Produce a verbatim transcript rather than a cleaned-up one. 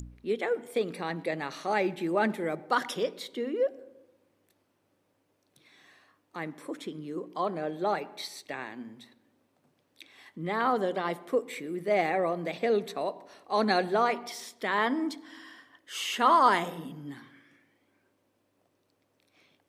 You don't think I'm going to hide you under a bucket, do you? I'm putting you on a light stand. Now that I've put you there on the hilltop, on a light stand, shine.